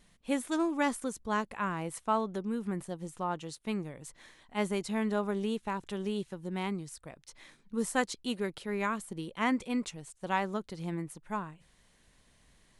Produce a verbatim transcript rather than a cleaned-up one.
His little restless black eyes followed the movements of his lodger's fingers as they turned over leaf after leaf of the manuscript, with such eager curiosity and interest that I looked at him in surprise.